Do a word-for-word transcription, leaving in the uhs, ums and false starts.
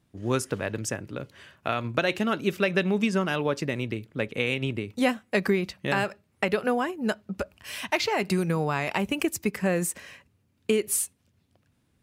worst of Adam Sandler. Um, but I cannot, if like that movie's on, I'll watch it any day, like any day. Yeah, agreed. Yeah. Uh, I don't know why. No, but actually, I do know why. I think it's because it's